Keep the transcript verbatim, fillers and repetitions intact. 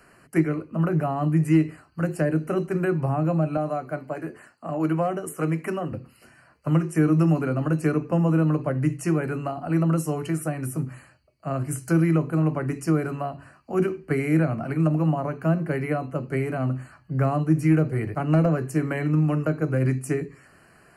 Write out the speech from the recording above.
വ്യക്തികൾ നമ്മുടെ ഗാന്ധിജിയെ നമ്മുടെ ചരിത്രത്തിന്റെ ഭാഗമല്ലാതാക്കാൻ പരി ഒരുപാട് ശ്രമിക്കുന്നുണ്ട്. നമ്മൾ ചെറുത് മുതൽ നമ്മുടെ ചെറുപ്പം മുതൽ നമ്മൾ പഠിച്ചു വരുന്ന, അല്ലെങ്കിൽ നമ്മുടെ സോഷ്യൽ സയൻസും ഹിസ്റ്ററിയിലൊക്കെ നമ്മൾ പഠിച്ചു വരുന്ന ഒരു പേരാണ്, അല്ലെങ്കിൽ നമുക്ക് മറക്കാൻ കഴിയാത്ത പേരാണ് ഗാന്ധിജിയുടെ പേര്. കണ്ണട വെച്ച് മേൽമുണ്ടൊക്കെ ധരിച്ച്